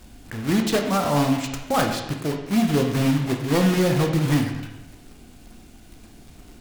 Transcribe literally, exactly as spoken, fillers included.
to reach at my arms twice before either of them would lend me a helping hand.